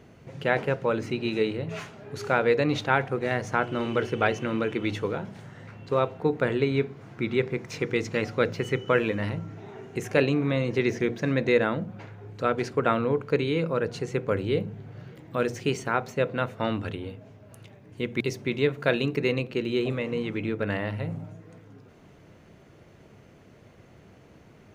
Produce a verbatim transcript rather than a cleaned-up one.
क्या क्या पॉलिसी की गई है। उसका आवेदन स्टार्ट हो गया है, सात नवंबर से बाईस नवंबर के बीच होगा। तो आपको पहले ये पीडीएफ एक छः पेज का, इसको अच्छे से पढ़ लेना है। इसका लिंक मैं नीचे डिस्क्रिप्शन में दे रहा हूँ, तो आप इसको डाउनलोड करिए और अच्छे से पढ़िए और इसके हिसाब से अपना फॉर्म भरिए। ये इस पीडीएफ का लिंक देने के लिए ही मैंने ये वीडियो बनाया है।